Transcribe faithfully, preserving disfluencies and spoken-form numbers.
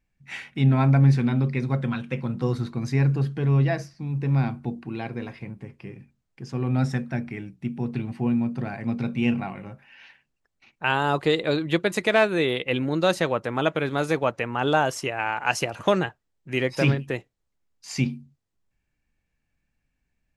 Y no anda mencionando que es guatemalteco en todos sus conciertos, pero ya es un tema popular de la gente que, que solo no acepta que el tipo triunfó en otra, en otra tierra, ¿verdad? Ah, ok. eh, Yo pensé que era de el mundo hacia Guatemala, pero es más de Guatemala hacia, hacia Arjona, Sí, directamente. sí.